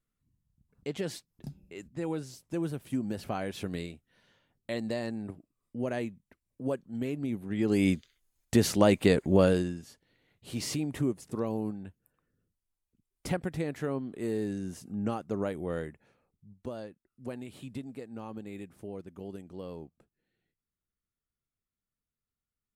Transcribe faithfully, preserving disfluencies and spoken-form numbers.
it just it, there was there was a few misfires for me, and then what I what made me really dislike it was he seemed to have thrown temper tantrum is not the right word, but when he didn't get nominated for the Golden Globe,